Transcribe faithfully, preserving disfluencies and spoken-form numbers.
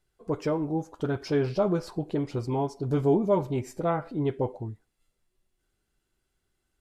pociągów, które przejeżdżały z hukiem przez most, wywoływał w niej strach i niepokój.